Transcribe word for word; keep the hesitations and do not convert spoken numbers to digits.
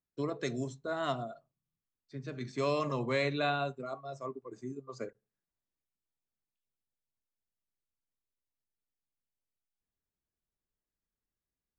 ¿Tú te gusta ciencia ficción, novelas, dramas o algo parecido? No sé.